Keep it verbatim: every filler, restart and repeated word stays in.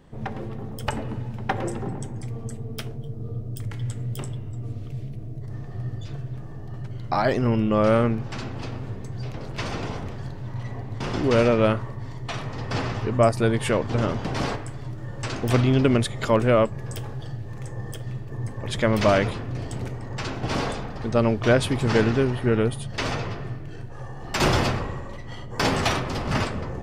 Ej, nogle nøjeren. Uh, er der der. Det er bare slet ikke sjovt, det her. Hvorfor ligner det, man skal kravle herop? Og det skal man bare ikke. Men der er nogle glas, vi kan vælte, hvis vi har lyst.